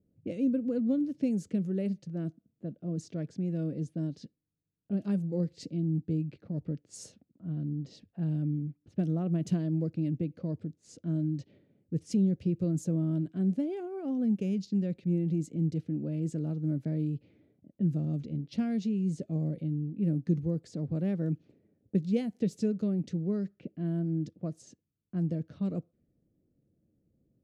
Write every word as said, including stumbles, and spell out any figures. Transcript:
Yeah, but one of the things kind of related to that that always strikes me though is that I've worked in big corporates and um, spent a lot of my time working in big corporates and with senior people and so on. And they are all engaged in their communities in different ways. A lot of them are very involved in charities or in, you know, good works or whatever. But yet they're still going to work and what's and they're caught up